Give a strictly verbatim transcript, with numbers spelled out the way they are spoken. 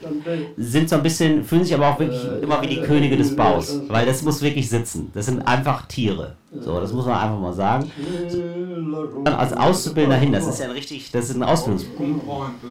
sind so ein bisschen, fühlen sich aber auch wirklich immer wie die Könige des Baus, weil das muss wirklich sitzen. Das sind einfach Tiere. So, das muss man einfach mal sagen. Als Auszubildender hin, das ist ja ein richtig, das ist ein Ausbildungsberuf.